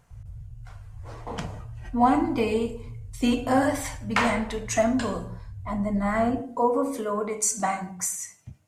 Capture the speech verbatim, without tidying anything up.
One day the earth began to tremble and the Nile overflowed its banks.